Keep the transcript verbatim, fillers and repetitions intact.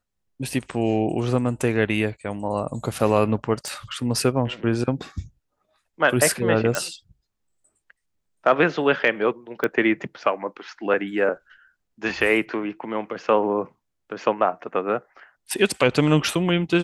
Mas tipo, os da manteigaria, que é uma, lá- um café lá no Porto, costumam ser bons, por Uhum. exemplo. Mano, Por é isso, se que calhar, imagina, esses. talvez o erro é meu de nunca ter ido, tipo, só uma pastelaria de jeito e comer um pastel, pastel de nata, estás a ver? Sim, eu, pá, eu também não costumo ir muitas